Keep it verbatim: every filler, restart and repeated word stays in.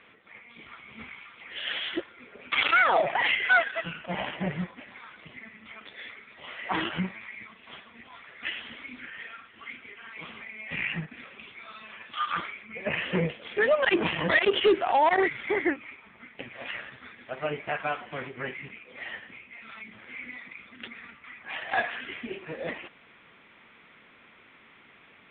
Ow! You're gonna break his arm. That's why you tap out before he breaks it.